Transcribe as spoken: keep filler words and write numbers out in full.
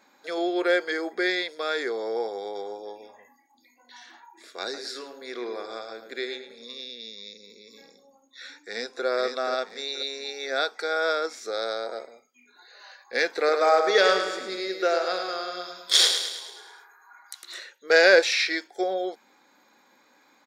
Senhor é meu bem maior, faz um milagre em mim. Entra na minha casa, entra na minha vida, mexe com